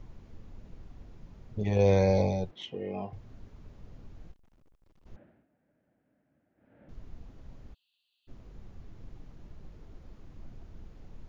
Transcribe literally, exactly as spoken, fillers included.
Yeah, true.